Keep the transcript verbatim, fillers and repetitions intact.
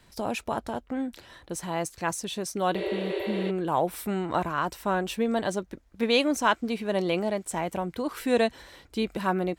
Ausdauersportarten. Das heißt klassisches Nordic Walken, Laufen, Radfahren, Schwimmen, also Be- Bewegungsarten, die ich über einen längeren Zeitraum durchführe, die haben eine